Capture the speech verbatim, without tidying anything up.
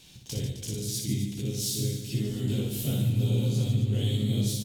Take the speed, the secure defenders, and bring us